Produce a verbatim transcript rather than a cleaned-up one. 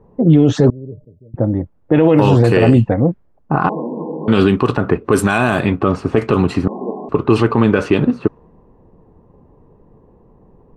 y un seguro social también. Pero bueno, okay. Eso se tramita, ¿no? Ah, no es lo importante. Pues nada, entonces, Héctor, muchísimas gracias por tus recomendaciones. Yo